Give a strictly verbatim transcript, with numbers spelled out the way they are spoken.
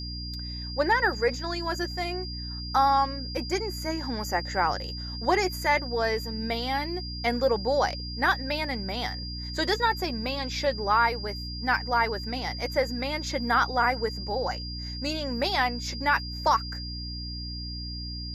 when that originally was a thing, um, it didn't say homosexuality. What it said was man and little boy, not man and man. So it does not say man should lie with, not lie with man. It says man should not lie with boy, meaning man should not fuck